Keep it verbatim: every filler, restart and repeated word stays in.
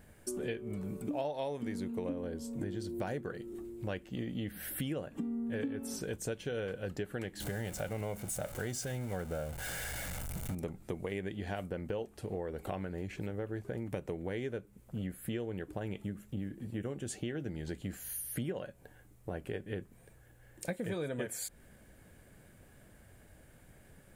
It, all, all of these ukuleles, they just vibrate. Like, you, you feel it. it it's it's such a, a different experience. I don't know if it's that bracing or the, the the way that you have them built or the combination of everything, but the way that you feel when you're playing it, you you, you don't just hear the music, you feel it. Like, it... it I can feel it, it in my...